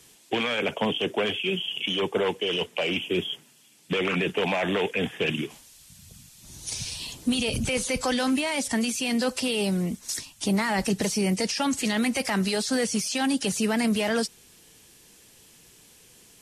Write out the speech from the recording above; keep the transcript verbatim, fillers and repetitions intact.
una de las consecuencias, y yo creo que los países deben de tomarlo en serio. Mire, desde Colombia están diciendo que, que nada, que el presidente Trump finalmente cambió su decisión y que se iban a enviar a los